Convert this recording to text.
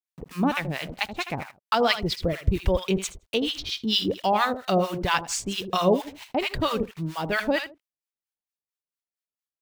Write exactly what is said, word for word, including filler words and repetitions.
Motherhood at checkout. I like this bread, people. It's H E R O dot C O and code motherhood